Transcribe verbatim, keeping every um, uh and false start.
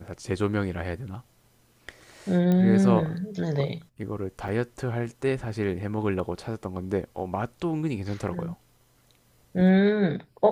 재조명이라 해야 되나? 그래서 음, 네네. 이거를 다이어트 할 때 사실 해 먹으려고 찾았던 건데 어, 맛도 은근히 괜찮더라고요. 음, 음, 어,